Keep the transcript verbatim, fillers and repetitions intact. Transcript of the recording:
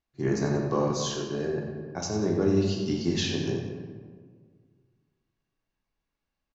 پیرزن باز شده اصلا انگار یکی دیگه شده.